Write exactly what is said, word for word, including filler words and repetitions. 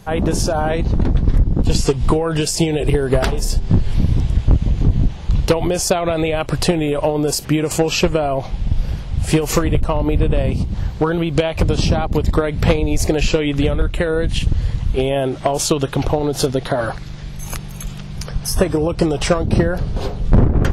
Side to side, just a gorgeous unit here, guys. Don't miss out on the opportunity to own this beautiful Chevelle. Feel free to call me today. We're going to be back at the shop with Greg Payne. He's going to show you the undercarriage and also the components of the car. Let's take a look in the trunk here.